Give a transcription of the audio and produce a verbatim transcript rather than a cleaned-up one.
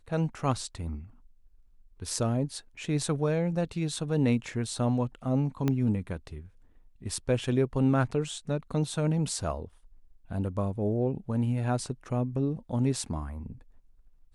can trust him. Besides, she is aware that he is of a nature somewhat uncommunicative, especially upon matters that concern himself, and above all when he has a trouble on his mind.